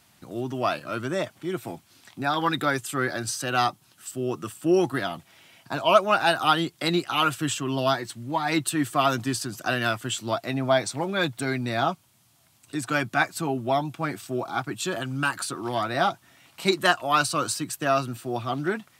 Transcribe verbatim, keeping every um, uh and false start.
all the way over there. Beautiful. Now I want to go through and set up for the foreground. And I don't want to add any artificial light. It's way too far in the distance to add any artificial light anyway. So what I'm going to do now is go back to a one point four aperture and max it right out. Keep that I S O at six thousand four hundred.